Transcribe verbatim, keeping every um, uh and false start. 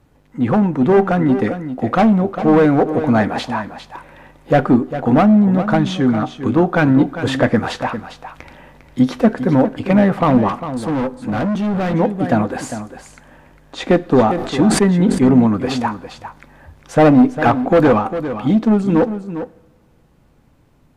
日本武道館にてごかいの公演を行いました。約ごまんにんの観衆が武道館に押しかけました。行きたくても行けないファンはその何十倍もいたのです。チケットは抽選によるものでした。さらに学校ではビートルズの